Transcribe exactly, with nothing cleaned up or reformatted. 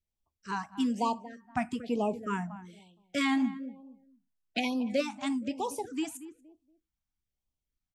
uh, in that particular farm. And and then, and because of this